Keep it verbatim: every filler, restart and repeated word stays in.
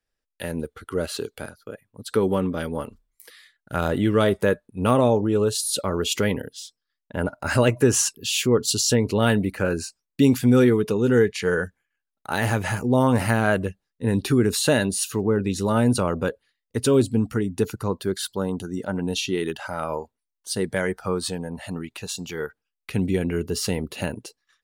and the progressive pathway. Let's go one by one. Uh, you write that not all realists are restrainers. And I like this short, succinct line because being familiar with the literature, I have long had an intuitive sense for where these lines are, but it's always been pretty difficult to explain to the uninitiated how, say, Barry Posen and Henry Kissinger can be under the same tent.